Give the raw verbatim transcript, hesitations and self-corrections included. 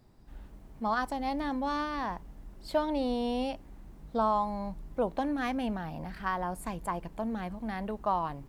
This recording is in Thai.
หมออาจจะแนะนำว่าช่วงนี้ลองปลูกต้นไม้ใหม่ๆนะคะแล้วใส่ใจกับต้นไม้พวกนั้นดูก่อน